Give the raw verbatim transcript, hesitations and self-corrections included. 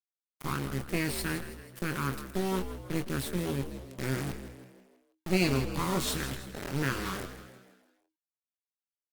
Man beter sig för att få lite små eh, vilopauser mellan